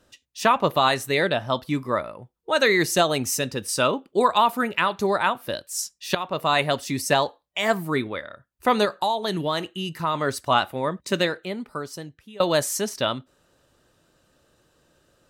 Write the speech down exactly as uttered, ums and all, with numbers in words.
Shopify's there to help you grow. Whether you're selling scented soap or offering outdoor outfits, Shopify helps you sell everywhere. From their all-in-one e-commerce platform to their in-person P O S system,